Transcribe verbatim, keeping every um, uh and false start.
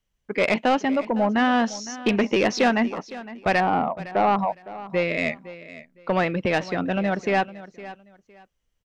Porque he estado haciendo como unas investigaciones para un trabajo de, como de investigación de la universidad